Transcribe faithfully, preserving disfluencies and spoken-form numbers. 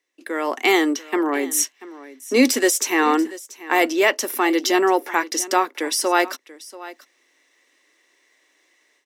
girl and hemorrhoids. New to this town, I had yet to find a general practice doctor, so I